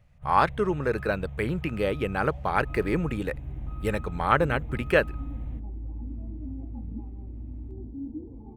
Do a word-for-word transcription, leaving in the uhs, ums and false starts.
Art ரூம்ல இருக்கிற அந்த பெயிண்டிங்க என்னால பார்க்கவே முடியல. எனக்கு மாடர்ன் ஆர்ட் பிடிக்காது.